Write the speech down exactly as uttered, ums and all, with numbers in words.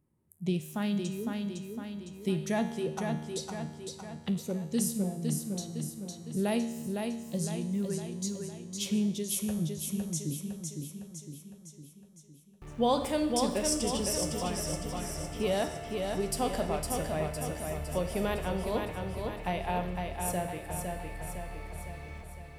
They find they you, find they find you, they drag you drag out, you out, and from this moment, this moment, this moment, life, life as life, you knew it, it changes, changes completely. Welcome, Welcome to Vestiges of Art. Here, here, we talk here, about talk about For Human Angle, I am, I am Sabi.